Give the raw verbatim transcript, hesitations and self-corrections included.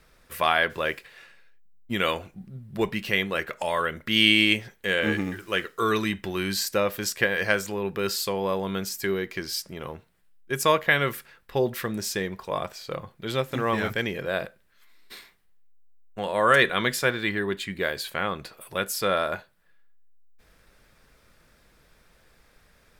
vibe, like, you know, what became like R and B, uh, mm-hmm. like early blues stuff is has a little bit of soul elements to it, because, you know, it's all kind of pulled from the same cloth. So there's nothing wrong yeah. with any of that. Well, all right. I'm excited to hear what you guys found. Let's uh